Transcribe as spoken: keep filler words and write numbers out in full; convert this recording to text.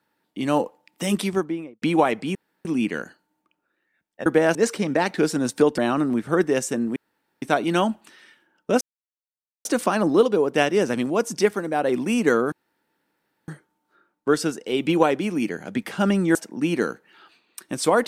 You know, thank you for being a B Y B leader. At best, this came back to us and has filtered around, and we've heard this, and we thought, you know, let's define a little bit what that is. I mean, what's different about a leader versus a B Y B leader, a becoming your leader? And so our